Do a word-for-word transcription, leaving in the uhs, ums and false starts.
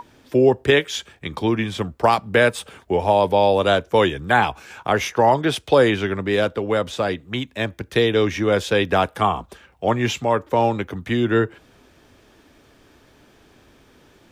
four picks, including some prop bets. We'll have all of that for you. Now, our strongest plays are going to be at the website, meat and potatoes U S A dot com. On your smartphone, the computer,